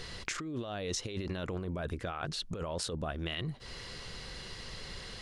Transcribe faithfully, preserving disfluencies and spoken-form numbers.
True lie is hated not only by the gods, but also by men.